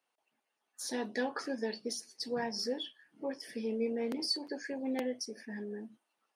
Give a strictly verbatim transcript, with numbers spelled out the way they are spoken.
Tesɛedda akk tudert-is tettwaɛzel, ur tefhim iman-is, ur tufi win ara tt-ifehmen.